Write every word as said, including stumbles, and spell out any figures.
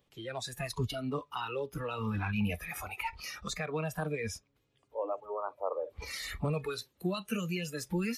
que ya nos está escuchando al otro lado de la línea telefónica. Óscar, buenas tardes. Hola, muy buenas tardes. Bueno, pues cuatro días después